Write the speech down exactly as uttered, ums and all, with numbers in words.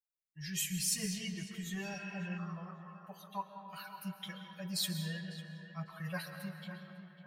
Je suis saisi de plusieurs amendements portant article additionnel après l'article